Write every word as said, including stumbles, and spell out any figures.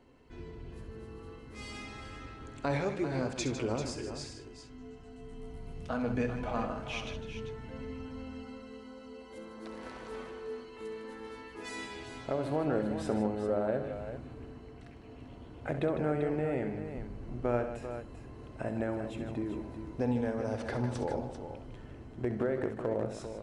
I hope you have two glasses. I'm a bit parched. I was wondering if someone arrived. I don't know your name, but I know what you do. Then you know what I've come for. Big break, of course.